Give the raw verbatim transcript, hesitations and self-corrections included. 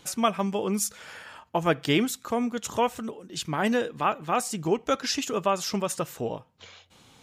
Mal haben wir uns auf der Gamescom getroffen und ich meine, war, war es die Goldberg-Geschichte oder war es schon was davor?